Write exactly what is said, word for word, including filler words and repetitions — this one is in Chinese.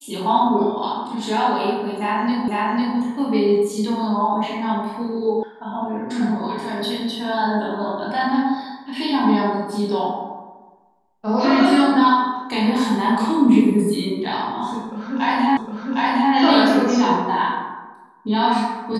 喜欢我，就只要我一回家，他就回家，他就会特别的激动的往我身上扑，然后就冲着我转圈圈等等的，但他他非常非常的激动，就是激动到感觉很难控制自己，你知道吗？而且他而且他的力气非常大，你要是不